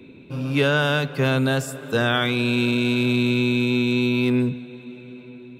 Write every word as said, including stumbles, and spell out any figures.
إياك نستعين